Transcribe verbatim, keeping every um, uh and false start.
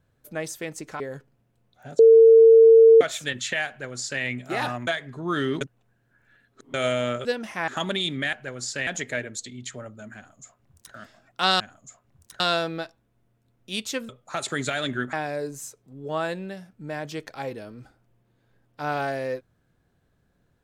nice fancy copy. That's a question in chat that was saying yeah. um, that group. Uh, them have how many mat that was saying magic items do each one of them have? Currently um, have. Um, each of the Hot Springs Island group has one magic item. Uh,